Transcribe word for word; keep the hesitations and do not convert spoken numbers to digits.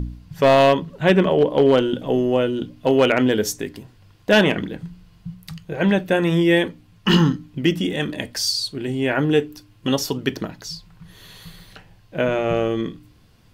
فهيدا اول اول اول عمله للستيكينج. ثاني عمله، العمله الثانيه هي بي تي ام اكس، واللي هي عمله منصه بيتماكس.